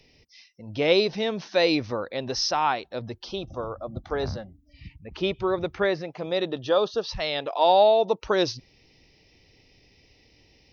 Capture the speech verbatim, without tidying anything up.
and gave him favor in the sight of the keeper of the prison. The keeper of the prison committed to Joseph's hand all the prisoners